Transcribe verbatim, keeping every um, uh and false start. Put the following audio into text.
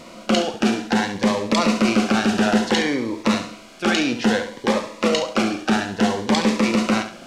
four E and a one E and a two and three triplet, four E and a one E and